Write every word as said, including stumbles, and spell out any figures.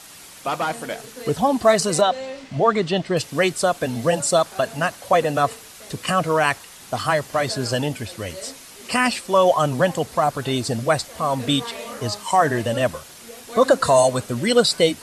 Bye-bye for now. With home prices up, mortgage interest rates up, and rents up, but not quite enough to counteract the higher prices and interest rates, cash flow on rental properties in West Palm Beach is harder than ever. Book a call with the Real Estate